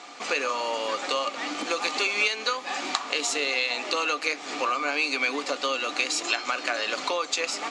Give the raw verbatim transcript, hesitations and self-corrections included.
Pero todo lo que estoy viendo es en eh, todo lo que es, por lo menos a mí que me gusta todo lo que es las marcas de los coches.